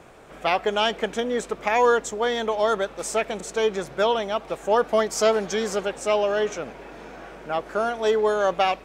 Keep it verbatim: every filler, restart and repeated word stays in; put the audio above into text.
Falcon nine continues to power its way into orbit. The second stage is building up to four point seven G's of acceleration. Now currently we're about